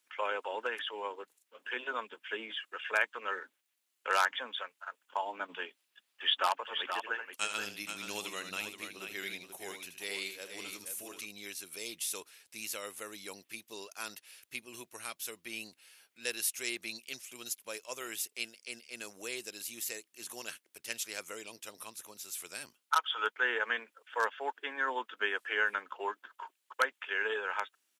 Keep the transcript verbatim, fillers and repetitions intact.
employability. So I would appeal to them to please reflect on their their actions and, and call them to, to stop it immediately. And indeed, we know there are nine people appearing in court today, uh, one of them fourteen years of age. So these are very young people and people who perhaps are being led astray, being influenced by others in, in, in a way that, as you said, is going to potentially have very long-term consequences for them. Absolutely. I mean, for a fourteen-year-old to be appearing in court, quite clearly there has